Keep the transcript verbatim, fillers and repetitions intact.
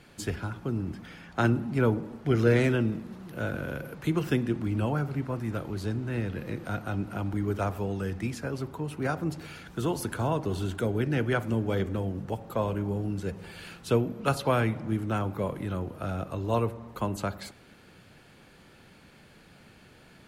It happened, and you know we're learning. Uh, people think that we know everybody that was in there, and, and we would have all their details. Of course, we haven't, because all the car does is go in there. We have no way of knowing what car, who owns it. So that's why we've now got you know uh, a lot of contacts.